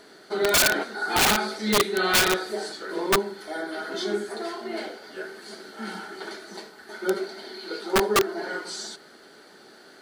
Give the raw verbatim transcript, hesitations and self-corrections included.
That, that's over.